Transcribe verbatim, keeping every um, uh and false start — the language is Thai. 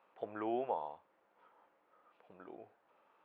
ผมรู้หมอผมรู้